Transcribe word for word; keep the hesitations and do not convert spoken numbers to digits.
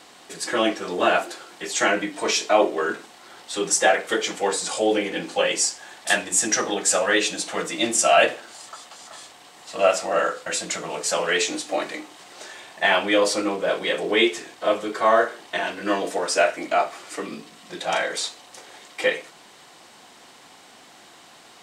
If it's curling to the left, it's trying to be pushed outward, so the static friction force is holding it in place, and the centripetal acceleration is towards the inside, so that's where our, our centripetal acceleration is pointing. And we also know that we have a weight of the car and a normal force acting up from the tires. Okay.